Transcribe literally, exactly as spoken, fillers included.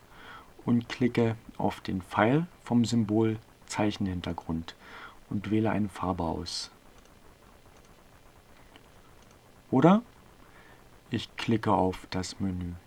und klicke auf den Pfeil vom Symbol Zeichenhintergrund und wähle eine Farbe aus. Oder ich klicke auf das Menü